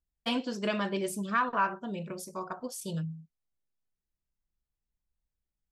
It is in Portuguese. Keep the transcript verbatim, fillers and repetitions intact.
duzentas gramas dele assim ralado também, pra você colocar por cima.